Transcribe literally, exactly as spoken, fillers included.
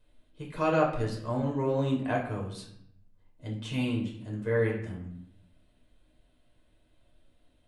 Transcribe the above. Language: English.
He caught up his own rolling echoes and changed and varied them.